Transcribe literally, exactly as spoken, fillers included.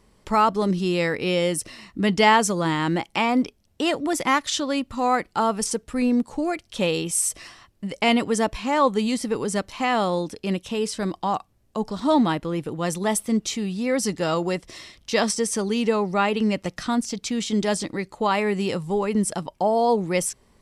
problem here is midazolam, and it was actually part of a Supreme Court case, and it was upheld, the use of it was upheld in a case from Oklahoma, I believe it was, less than two years ago, with Justice Alito writing that the Constitution doesn't require the avoidance of all risk